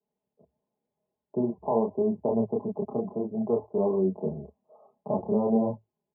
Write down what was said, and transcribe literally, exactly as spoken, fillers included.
These policies benefited the country's industrial regions: Catalonia,